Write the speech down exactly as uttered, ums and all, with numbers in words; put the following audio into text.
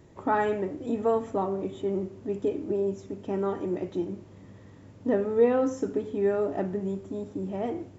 crime and evil flourish in wicked ways we cannot imagine the real superhero ability he had